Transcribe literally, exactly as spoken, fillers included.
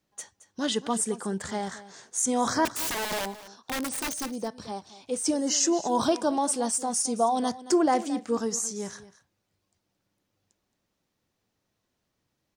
Moi, je pense le contraire. Si on rate ça, on essaie celui d'après. Et si on échoue, on recommence l'instant suivant. On a toute la vie pour réussir.